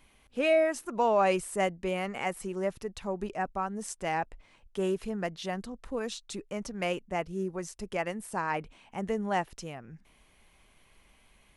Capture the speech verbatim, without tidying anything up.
"Here's the boy," said Ben as he lifted Toby up on the step, gave him a gentle push to intimate that he was to get inside, and then left him.